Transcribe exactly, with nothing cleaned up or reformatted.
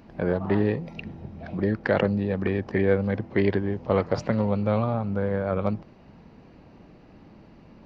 அது அப்படியே அப்படியே கரைஞ்சி அப்படியே தெரியாத மாதிரி போயிடுது. பல கஷ்டங்கள் வந்தாலும் அந்த அதெல்லாம்